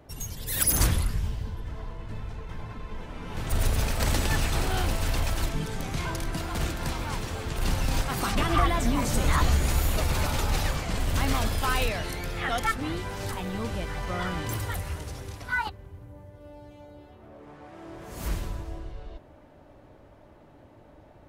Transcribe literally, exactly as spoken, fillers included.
Apagando las luces. I'm on fire. Touch me and you'll get burned.